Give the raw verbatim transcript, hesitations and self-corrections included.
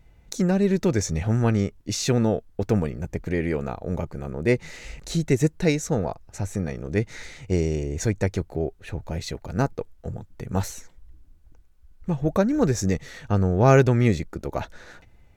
き慣れるとですね、ほんまに一生のお供になってくれるような音楽なので、聴いて絶対損はさせないので、えー、そういった曲を紹介しようかなと思ってます。まあ、他にもですね、あのワールドミュージックとか